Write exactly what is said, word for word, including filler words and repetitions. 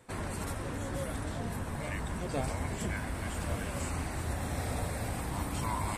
가자.